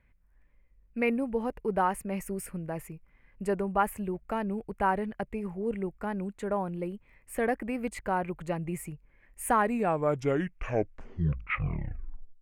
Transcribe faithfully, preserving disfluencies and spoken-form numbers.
ਮੈਨੂੰ ਬਹੁਤ ਉਦਾਸ ਮਹਿਸੂਸ ਹੁੰਦਾ ਸੀ ਜਦੋਂ ਬੱਸ ਲੋਕਾਂ ਨੂੰ ਉਤਾਰਨ ਅਤੇ ਹੋਰ ਲੋਕਾਂ ਨੂੰ ਚੜ੍ਹਾਉਣ ਲਈ ਸੜਕ ਦੇ ਵਿਚਕਾਰ ਰੁਕ ਜਾਂਦੀ ਸੀ। ਸਾਰੀ ਆਵਾਜਾਈ ਠੱਪ ਹੋ ਜਾਏ।